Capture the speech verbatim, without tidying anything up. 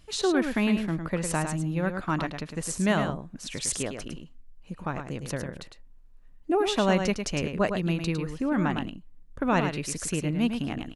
I shall refrain from criticizing your conduct of this mill, Mister Skeelty, he quietly observed. Nor shall I dictate what you may do with your money, provided you succeed in making any.